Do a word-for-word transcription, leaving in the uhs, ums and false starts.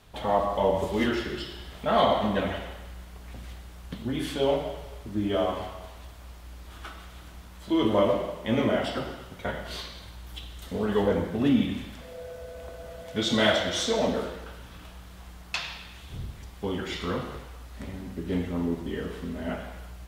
top of the bleeder screws. Now I'm going to refill the uh, fluid level in the master. Okay, and we're going to go ahead and bleed this master cylinder. Pull your screw and begin to remove the air from that.